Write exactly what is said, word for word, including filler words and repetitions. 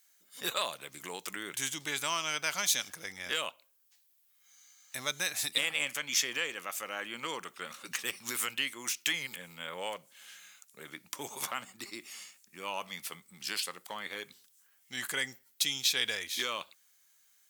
Ja, dat heb ik later duur. Dus toen best daar daar gaan centen krijgen? Ja. ja. En, wat net, ja. en en van die cd, dat was van Radio Noord. Dat kregen we van Dick Oestien. En uh, oh, daar heb ik een poor van. Die, ja, mijn, mijn zuster heb kan je hebben. Nu kreeg tien cd's? Ja.